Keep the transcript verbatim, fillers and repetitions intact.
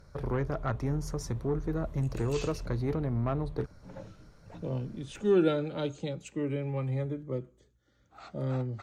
Rueda, Atienza, Sepúlveda, entre otras, cayeron en manos de... So you screw it on. I can't screw it in one-handed, but um,